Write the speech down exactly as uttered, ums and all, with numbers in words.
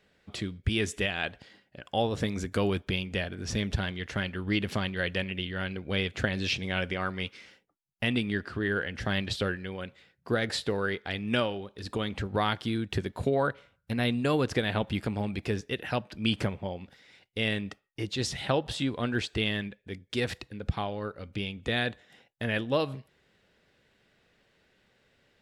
to be his dad and all the things that go with being dad. At the same time, you're trying to redefine your identity. You're on the way of transitioning out of the Army, ending your career and trying to start a new one. Greg's story, I know, is going to rock you to the core, and I know it's going to help you come home because it helped me come home. And it just helps you understand the gift and the power of being dad. And I love